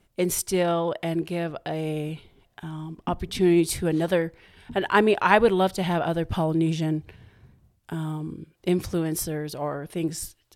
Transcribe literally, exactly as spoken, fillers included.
instill and give a um, opportunity to another. And I mean, I would love to have other Polynesian um, influencers or things